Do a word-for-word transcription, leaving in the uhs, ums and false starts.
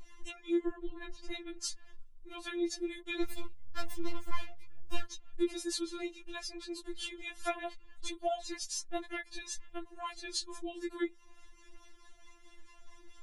Entertainment. Not only to manipulate them and for the friend, but because this was Lady Blessington's peculiar fad, to artists and actors and writers of all degree.